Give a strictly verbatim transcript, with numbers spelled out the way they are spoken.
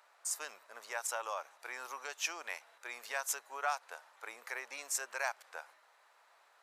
sfânt în viața lor, prin rugăciune, prin viață curată, prin credință dreaptă.